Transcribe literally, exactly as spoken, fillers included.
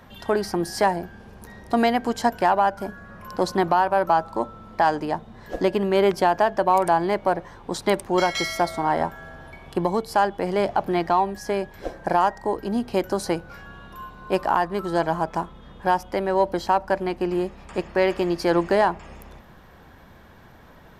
थोड़ी समस्या है। तो मैंने पूछा क्या बात है, तो उसने बार बार बात को टाल दिया, लेकिन मेरे ज़्यादा दबाव डालने पर उसने पूरा किस्सा सुनाया कि बहुत साल पहले अपने गांव से रात को इन्हीं खेतों से एक आदमी गुज़र रहा था। रास्ते में वो पेशाब करने के लिए एक पेड़ के नीचे रुक गया।